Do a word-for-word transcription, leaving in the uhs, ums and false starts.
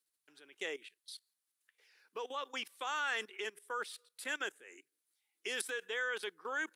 and occasions. But what we find in First Timothy is that there is a group